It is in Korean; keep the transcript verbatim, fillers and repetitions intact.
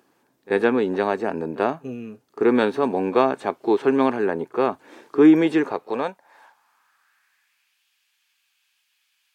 내 잘못 인정하지 않는다. 음. 그러면서 뭔가 자꾸 설명을 하려니까 그 이미지를 갖고는